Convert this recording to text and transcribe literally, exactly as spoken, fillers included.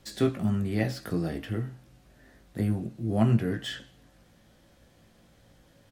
stood on the escalator. They wondered